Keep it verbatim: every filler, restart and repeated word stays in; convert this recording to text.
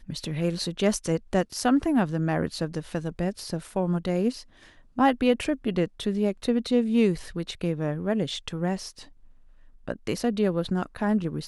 Mister Hale suggested that something of the merits of the feather-beds of former days might be attributed to the activity of youth which gave a relish to rest. But this idea was not kindly